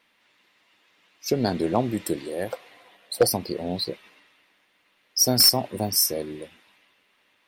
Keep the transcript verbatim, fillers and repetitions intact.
Chemin de l'Embutelière, soixante et onze, cinq cents Vincelles